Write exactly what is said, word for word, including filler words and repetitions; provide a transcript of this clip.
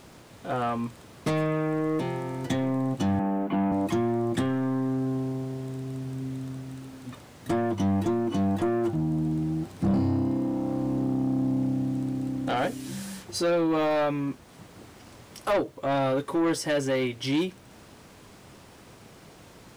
Um, Alright, so, um, oh, uh, the chorus has a G.